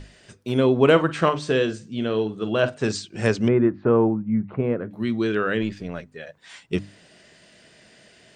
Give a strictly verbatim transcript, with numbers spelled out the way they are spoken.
You know, whatever Trump says, you know, the left has has made it so you can't agree with it or anything like that. If